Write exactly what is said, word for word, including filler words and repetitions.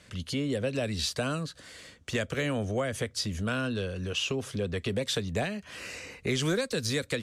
Il y avait de la résistance. Puis après, on voit effectivement le, le souffle de Québec solidaire. Et je voudrais te dire quelque